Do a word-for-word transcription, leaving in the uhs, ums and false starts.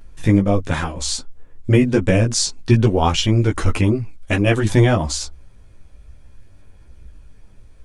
thing about the house. Made the beds, did the washing, the cooking, and everything else.